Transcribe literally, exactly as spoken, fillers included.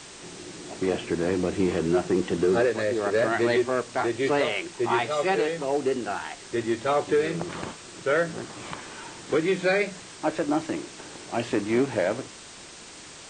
yesterday, but he had nothing to do. I didn't ask you that. Did you, did you saying. Talk, did you I talk said to it, him? though, didn't I? Did you talk to him, sir? What did you say? I said nothing. I said, you have